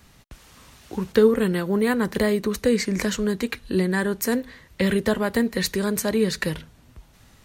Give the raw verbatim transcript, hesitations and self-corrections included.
Urteurren egunean atera dituzte isiltasunetik Lenarotzen herritar baten testigantzari esker.